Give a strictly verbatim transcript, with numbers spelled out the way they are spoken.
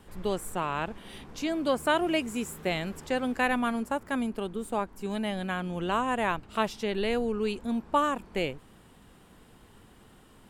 dosar, ci în dosarul existent, cel în care am anunțat că am introdus o acțiune în anularea H C L-ului în parte.